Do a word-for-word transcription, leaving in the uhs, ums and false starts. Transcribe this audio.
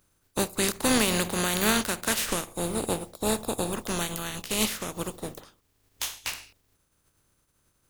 Okwekumi nikumanywa nka kashwa obu obukooko oburikumanywa nk'enshwa burikugwa.